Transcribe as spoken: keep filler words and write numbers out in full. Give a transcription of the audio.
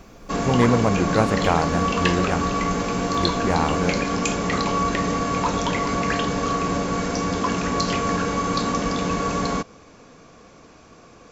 ช่วงนี้มันวันหยุดราชการนะรู้หรือยังหยุดยาวเลย